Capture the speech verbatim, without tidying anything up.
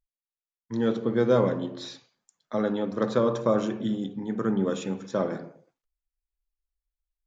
Nie odpowiadała nic, ale nie odwracała twarzy i nie broniła się wcale.